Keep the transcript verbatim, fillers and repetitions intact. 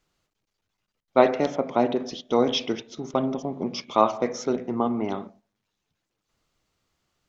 Seither verbreitet sich Deutsch durch Zuwanderung und Sprachwechsel immer mehr.